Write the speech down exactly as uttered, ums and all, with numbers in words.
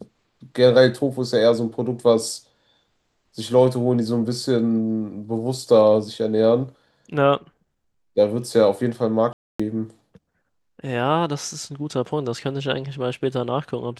Generell Tofu ist ja eher so ein Produkt, was sich Leute holen, die so ein bisschen bewusster sich ernähren. Ja, Da wird es ja auf jeden Fall einen Markt geben. ja, das ist ein guter Punkt. Das könnte ich eigentlich mal später nachgucken, ob